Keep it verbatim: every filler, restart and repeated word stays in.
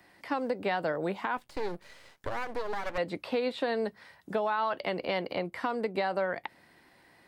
come together. We have to go out and do a lot of education, go out and, and, and come together.